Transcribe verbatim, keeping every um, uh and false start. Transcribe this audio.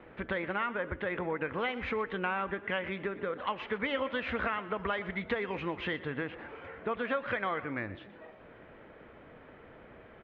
tegenaan. We hebben tegenwoordig lijmsoorten. Nou, dat krijg je, de, de, als de wereld is vergaan, dan blijven die tegels nog zitten. Dus dat is ook geen argument.